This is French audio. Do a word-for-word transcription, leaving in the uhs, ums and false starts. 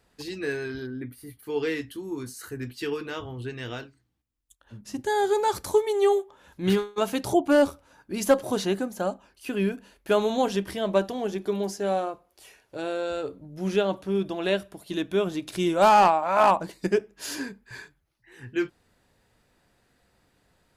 J'imagine euh, les petites forêts et tout, ce seraient des petits renards en général. C'était un renard trop mignon, mais il m'a fait trop peur. Il s'approchait comme ça, curieux. Puis à un moment, j'ai pris un bâton et j'ai commencé à euh, bouger un peu dans l'air pour qu'il ait peur. J'ai crié ah ah. Le